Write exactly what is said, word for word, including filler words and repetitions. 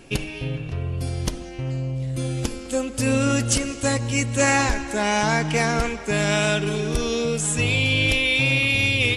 Tentu cinta kita takkan terusi.